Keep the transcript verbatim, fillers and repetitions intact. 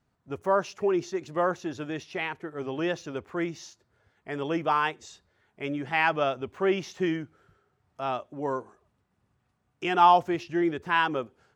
The first twenty-six verses of this chapter are the list of the priests and the Levites. And you have uh, the priests who uh, were in office during the time of